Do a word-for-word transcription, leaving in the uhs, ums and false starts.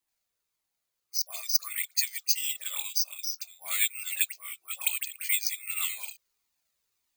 fast connectivity allows us to widen the network without increasing the number of